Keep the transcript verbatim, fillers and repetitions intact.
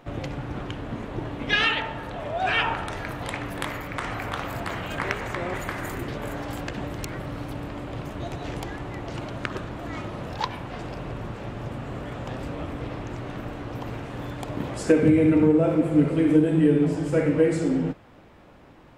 Stepping in, number eleven from the Cleveland Indians, second baseman.